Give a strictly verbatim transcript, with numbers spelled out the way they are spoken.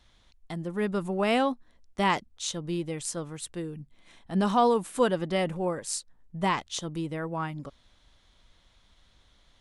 And the rib of a whale, that shall be their silver spoon. And the hollow foot of a dead horse, that shall be their wine glass.